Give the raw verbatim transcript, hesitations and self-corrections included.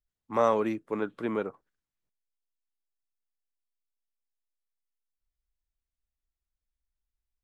Mauri, pon el primero.